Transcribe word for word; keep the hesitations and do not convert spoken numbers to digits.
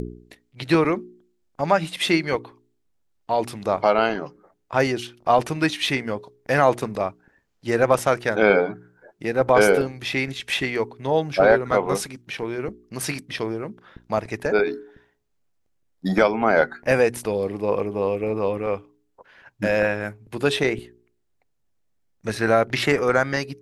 Gidiyorum ama hiçbir şeyim yok altımda. Paran yok. Hayır, altımda hiçbir şeyim yok. En altımda. Yere basarken. Ee, Yere e, bastığım bir şeyin hiçbir şeyi yok. Ne olmuş oluyorum ben? Ayakkabı. Nasıl gitmiş oluyorum? Nasıl gitmiş oluyorum markete? E, yalın ayak. Evet, doğru doğru doğru doğru. Ee, bu da şey. Mesela bir şey öğrenmeye